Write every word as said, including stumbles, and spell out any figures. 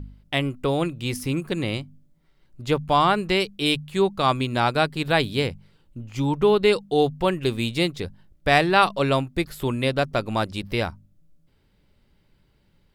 Anton Geesink ने Japan दे एकियो Kaminaga गी र्हाइयै judo दे open division च पैह्‌ला ओलंपिक सुन्ने दा तगमा जित्तेआ।